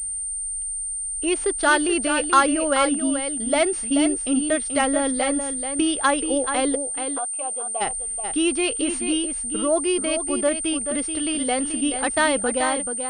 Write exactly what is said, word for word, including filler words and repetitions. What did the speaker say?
इस चाल्ली दे आईओएल गी लेंसहीन इंटरस्टेलर लेंस पीआईओएल आखेआ जंदा ऐ की जे इसगी रोगी दे कुदरती क्रिस्टली लेंस गी हटाए बगैर